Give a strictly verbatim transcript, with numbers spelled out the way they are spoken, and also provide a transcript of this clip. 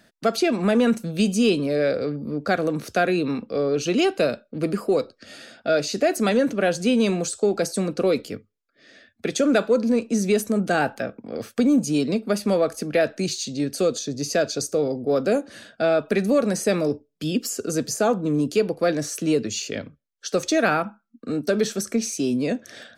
Вообще момент введения Карлом вторым жилета в обиход считается моментом рождения мужского костюма тройки. Причем доподлинно известна дата. В понедельник, восьмого октября тысяча девятьсот шестьдесят шестого года, придворный Сэмюэл Пипс записал в дневнике буквально следующее, что вчера, то бишь воскресенье,